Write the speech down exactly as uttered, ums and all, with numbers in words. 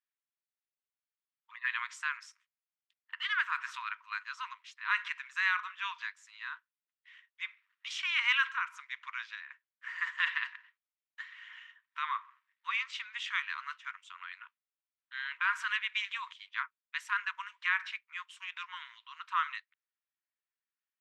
Oyun oynamak ister misin? Ya deneme tahtası olarak kullanacağız oğlum işte. Anketimize yardımcı olacaksın ya. Bir, bir şeye el atarsın bir projeye. Tamam. Oyun şimdi şöyle anlatıyorum sana oyunu. Hmm, ben sana bir bilgi okuyacağım ve sen de bunun gerçek mi yoksa uydurma mı olduğunu tahmin et.